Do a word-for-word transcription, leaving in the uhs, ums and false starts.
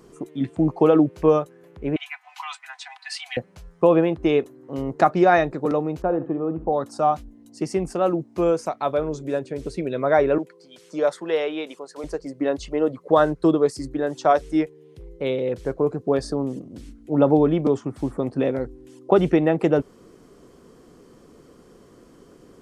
il full con la loop e vedi che comunque lo sbilanciamento è simile. Poi ovviamente mh, capirai anche con l'aumentare del tuo livello di forza se senza la loop sa- avrai uno sbilanciamento simile. Magari la loop ti tira su lei e di conseguenza ti sbilanci meno di quanto dovresti sbilanciarti eh, per quello che può essere un, un lavoro libero sul full front lever. Qua dipende anche dal